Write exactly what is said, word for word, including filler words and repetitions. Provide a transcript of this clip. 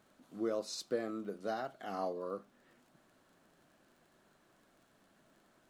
will spend that hour